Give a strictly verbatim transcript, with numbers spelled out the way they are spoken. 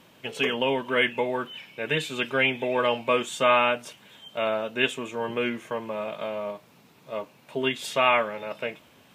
You can see a lower grade board. Now this is a green board on both sides. Uh, this was removed from a, a, a police siren, I think.